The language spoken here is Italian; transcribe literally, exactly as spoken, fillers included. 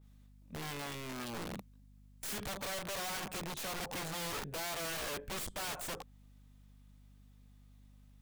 mh, si potrebbero anche, diciamo così, dare più spazio